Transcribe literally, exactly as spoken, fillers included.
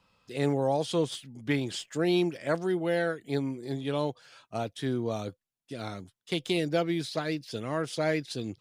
And we're also being streamed everywhere in, in you know, uh, to uh, uh, K K N W sites and our sites and